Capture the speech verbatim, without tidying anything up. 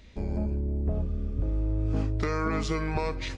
There isn't much